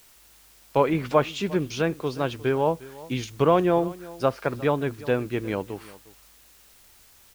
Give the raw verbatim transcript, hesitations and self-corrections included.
Po ich właściwym brzęku znać było, iż bronią zaskarbionych w dębie miodów.